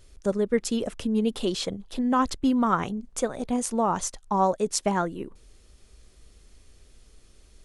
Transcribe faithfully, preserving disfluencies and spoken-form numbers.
The liberty of communication cannot be mine till it has lost all its value.